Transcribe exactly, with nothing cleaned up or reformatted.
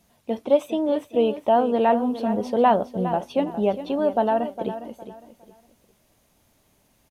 Los tres singles proyectados del álbum son Desolado, Invasión y Archivo de Palabras Tristes.